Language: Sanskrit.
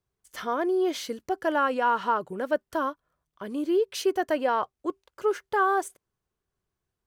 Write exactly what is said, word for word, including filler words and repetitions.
स्थानीयशिल्पकलायाः गुणवत्ता अनिरीक्षिततया उत्कृष्टा अस्ति।